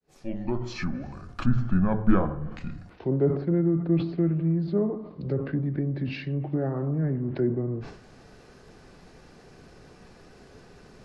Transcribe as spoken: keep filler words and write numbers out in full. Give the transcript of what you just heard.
Fondazione Cristina Bianchi. Fondazione Dottor Sorriso da più di venticinque anni aiuta i bambini.